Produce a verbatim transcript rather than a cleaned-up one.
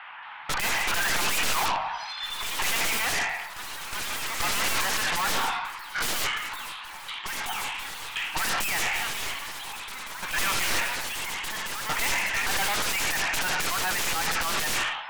Okay, and that also makes sense because we don't have any target content.